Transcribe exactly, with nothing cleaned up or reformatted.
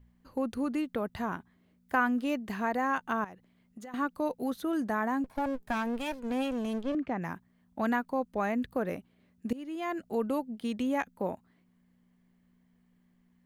ᱦᱩᱫᱽᱦᱩᱫᱤ ᱴᱚᱴᱷᱟ, ᱠᱟᱝᱜᱮᱨ ᱫᱷᱟᱨᱟ ᱟᱨ ᱡᱟᱦᱟᱸᱠᱚ ᱩᱥᱩᱞ ᱫᱟᱲᱟᱝ ᱠᱷᱚᱱ ᱠᱟᱝᱜᱮᱨ ᱱᱟᱹᱭ ᱞᱤᱸᱜᱤᱱ ᱠᱟᱱᱟ, ᱚᱱᱟᱠᱚ ᱯᱚᱭᱮᱱᱴ ᱠᱚᱨᱮ ᱫᱷᱤᱨᱤᱭᱟᱱ ᱚᱰᱳᱠ ᱜᱤᱰᱤᱭᱟᱜ ᱠᱚ